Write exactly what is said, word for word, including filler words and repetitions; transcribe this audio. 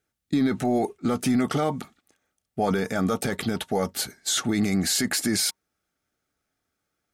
Inne på Latino Club var det enda tecknet på att swinging sextiotalet